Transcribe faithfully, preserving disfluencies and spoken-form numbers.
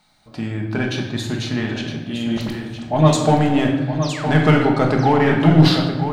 treće tisućljeće. I ona spominje nekoliko kategorija duša.